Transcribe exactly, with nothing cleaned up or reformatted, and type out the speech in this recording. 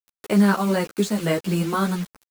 enää olleet kyselleet Liin Maanan